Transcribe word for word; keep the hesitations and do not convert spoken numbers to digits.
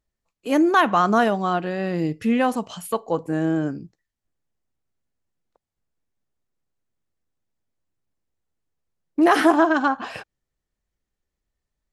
옛날 만화 영화를 빌려서 봤었거든.